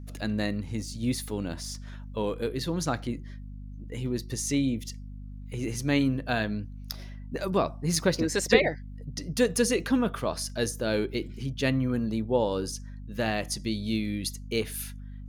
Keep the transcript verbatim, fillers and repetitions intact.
and then his usefulness, or it's almost like he he was perceived. His main, um, well, his question: he was a spare. Do, do, does it come across as though it, he genuinely was there to be used if